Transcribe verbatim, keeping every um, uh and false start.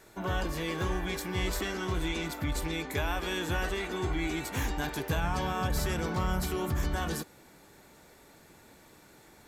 Bardziej lubić, mniej się nudzić, pić mniej kawy, rzadziej gubić. Naczytałaś się romansów, nawet